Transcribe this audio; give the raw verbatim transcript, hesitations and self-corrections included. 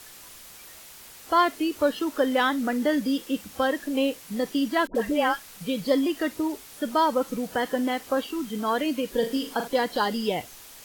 भारती पशु कल्याण मंडल दी इक परख ने नतीजा कड्ढेआ जे जल्लीकट्टू सभावक रूपै कन्नै पशु जनौरें दे प्रति अत्याचारी ऐ।